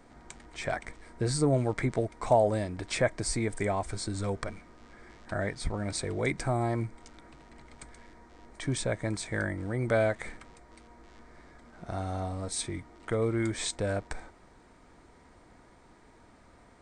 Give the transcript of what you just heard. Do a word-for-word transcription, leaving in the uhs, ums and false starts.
Check. This is the one where people call in to check to see if the office is open. Alright, so we're going to say wait time. Two seconds, hearing ring back. Uh, let's see, go to step.